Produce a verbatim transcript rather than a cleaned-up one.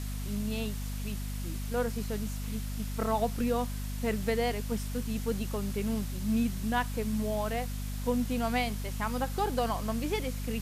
i miei iscritti, loro si sono iscritti proprio per vedere questo tipo di contenuti. Midna che muore continuamente, siamo d'accordo o no? Non vi siete iscritti